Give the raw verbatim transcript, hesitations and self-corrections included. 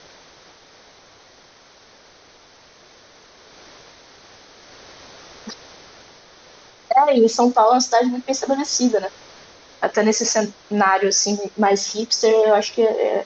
É, e São Paulo é uma cidade muito bem estabelecida, né? Até nesse cenário, assim, mais hipster, eu acho que é,